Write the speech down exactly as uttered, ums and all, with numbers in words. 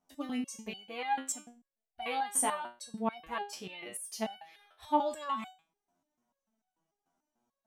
willing to be there, to bail us out, to wipe our tears, to hold our